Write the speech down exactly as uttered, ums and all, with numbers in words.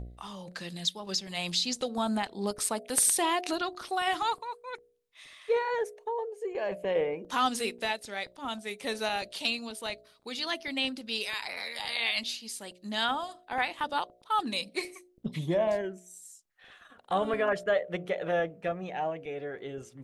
Oh goodness, what was her name? She's the one that looks like the sad little clown. Yes, Pomsy, I think. Pomsy, that's right, Pomsy. Because uh, Kane was like, would you like your name to be... And she's like, no? All right, how about Pomni? Yes. Oh my gosh, that the the gummy alligator is